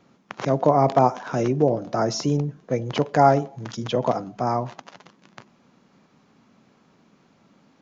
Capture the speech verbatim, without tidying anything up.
有個亞伯喺黃大仙永竹街唔見左個銀包